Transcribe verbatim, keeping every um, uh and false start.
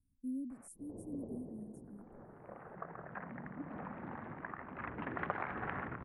We were but streaks in the great landscape.